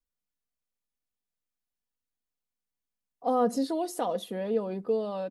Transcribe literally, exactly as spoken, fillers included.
呃，其实我小学有一个